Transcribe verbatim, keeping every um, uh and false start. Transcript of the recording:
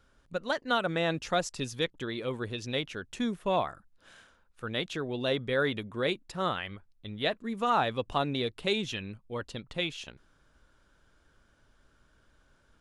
But let not a man trust his victory over his nature too far, for nature will lay buried a great time, and yet revive upon the occasion or temptation.